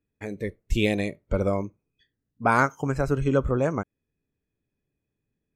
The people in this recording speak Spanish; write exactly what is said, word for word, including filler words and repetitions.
la gente tiene, perdón, van a comenzar a surgir los problemas.